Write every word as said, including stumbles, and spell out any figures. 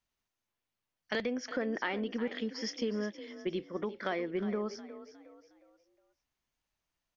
Allerdings können einige Betriebssysteme wie die Produktreihe Windows